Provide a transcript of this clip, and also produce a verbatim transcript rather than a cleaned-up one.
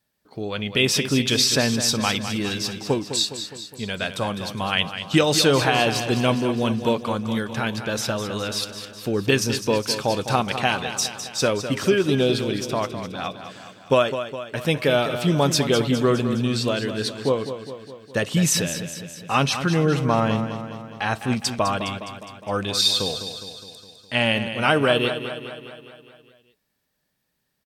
Cool. And he basically just sends some ideas and quotes, you know, that's on his mind. He also has the number one book on New York Times bestseller list for business books called Atomic Habits. So he clearly knows what he's talking about. But I think uh, a few months ago, he wrote in the newsletter this quote that he said, "Entrepreneur's mind, athlete's body, artist's soul." And when I read it,